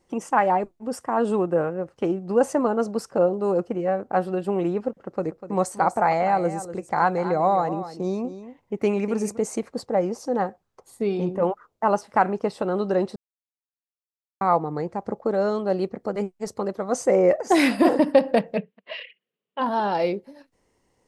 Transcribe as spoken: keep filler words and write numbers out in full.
que ensaiar e buscar ajuda. Eu fiquei duas semanas buscando, eu queria a ajuda de um livro para poder mostrar para elas, explicar melhor, enfim. E tem livros específicos para isso, né? Sim. Então, elas ficaram me questionando durante. Ah, a mamãe tá procurando ali para poder responder para vocês. Ai.